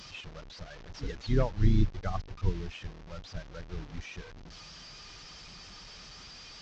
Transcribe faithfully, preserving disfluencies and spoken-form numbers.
website. So yes. If you don't read the Gospel Coalition website regularly, you should.